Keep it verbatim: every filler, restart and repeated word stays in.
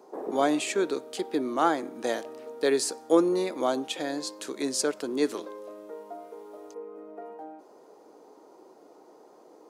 One should keep in mind that there is only one chance to insert the needle.